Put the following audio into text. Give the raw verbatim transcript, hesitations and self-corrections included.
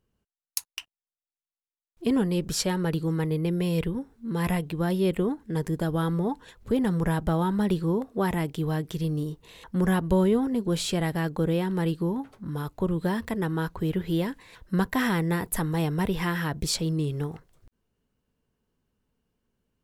Ĩno nĩ mbica ya marigũ manene meru ma rangi wa yellow na thutha wamo kwĩna mũramba wa marigũ wa rangi wa ngirini. Mũramba ũyũ nĩguo ũciaraga ngoro ya marigũ ma kũruga kana ma kwĩruhia, makahana ta maya marĩ haha mbica-inĩ ĩno.